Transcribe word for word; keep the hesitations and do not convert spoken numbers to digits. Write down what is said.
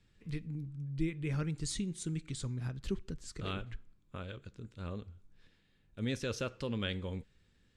Det, det, det har inte synts så mycket som jag hade trott att det skulle ha gjort. Nej, jag vet inte här nu. Jag minns att jag sett honom en gång